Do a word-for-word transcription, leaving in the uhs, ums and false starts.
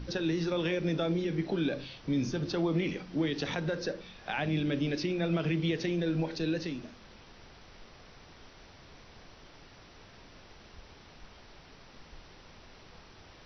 الهجرة الغير نظامية بكل من سبتة وبنيلة، ويتحدث عن المدينتين المغربيتين المحتلتين.